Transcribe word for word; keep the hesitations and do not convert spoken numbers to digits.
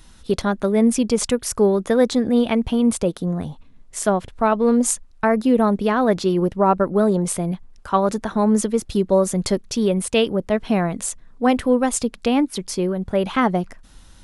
He taught the Lindsay District School diligently and painstakingly, solved problems, argued on theology with Robert Williamson, called at the homes of his pupils and took tea in state with their parents, went to a rustic dance or two and played havoc.